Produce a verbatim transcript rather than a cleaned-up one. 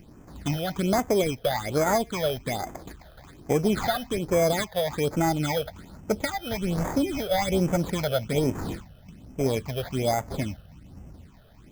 You want to methylate that, or alkylate that, or do something to that alcohol so it's not an alcohol. The problem is, as soon as you add in some sort of a base to it, to this reaction,